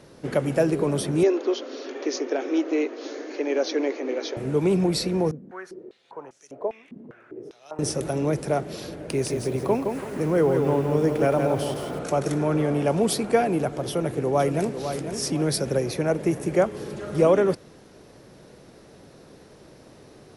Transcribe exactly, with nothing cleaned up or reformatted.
Un capital de conocimientos que se transmite generación en generación. Lo mismo hicimos después con el Pericón, esa danza tan nuestra que es el Pericón. De nuevo, no, no declaramos patrimonio ni la música ni las personas que lo bailan, sino esa tradición artística. Y ahora los